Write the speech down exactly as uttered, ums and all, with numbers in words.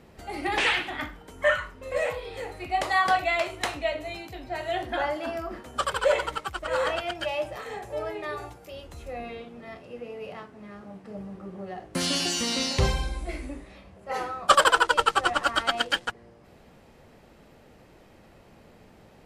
Sikat na ako guys, may ganda YouTube channel na. Baliw. So ayun guys, ang unang picture na i-react na ako kaya magugulat. So ang unang picture ay